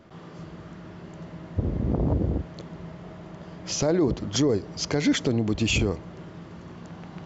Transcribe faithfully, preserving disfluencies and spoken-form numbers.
салют джой скажи что нибудь еще